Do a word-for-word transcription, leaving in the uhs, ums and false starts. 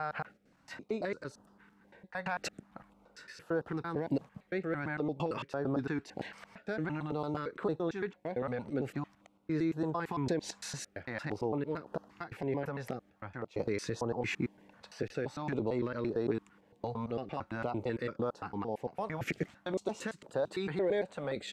to make